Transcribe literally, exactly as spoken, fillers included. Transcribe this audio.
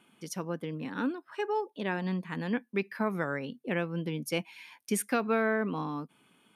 이제 접어들면 회복이라는 단어는 recovery 여러분들 이제 discover 뭐